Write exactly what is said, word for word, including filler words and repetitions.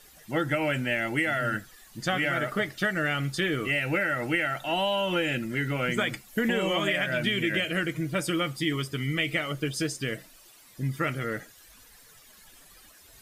We're going there. We are. You're talking about are, a quick turnaround too. Yeah, we're we are all in. We're going. It's like, who knew all you had to do here. to get her to confess her love to you was to make out with her sister in front of her.